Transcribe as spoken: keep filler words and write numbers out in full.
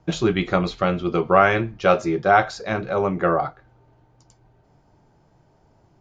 eventually becomes friends with O'Brien, Jadzia Dax, and Elim Garak.